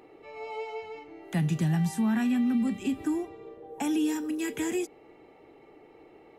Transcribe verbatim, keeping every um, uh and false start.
Dan di dalam suara yang lembut itu, Elia menyadari